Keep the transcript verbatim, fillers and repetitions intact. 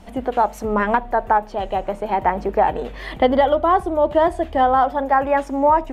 Tetap semangat, tetap jaga kesehatan juga nih. Dan tidak lupa semoga segala urusan kalian semua juga